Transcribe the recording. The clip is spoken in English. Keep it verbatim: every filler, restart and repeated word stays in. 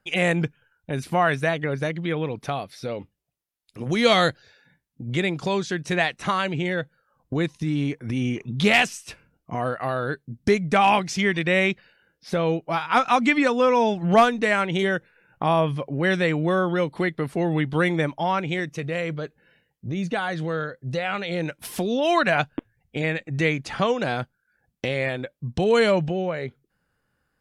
And as far as that goes, that could be a little tough. So we are getting closer to that time here with the the guest, our, our big dogs here today. So uh, I'll give you a little rundown here of where they were real quick before we bring them on here today. But these guys were down in Florida in Daytona, and boy, oh boy,